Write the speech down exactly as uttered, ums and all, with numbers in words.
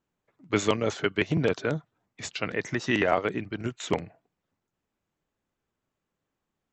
Besonders für Behinderte ist schon etliche Jahre in Benutzung.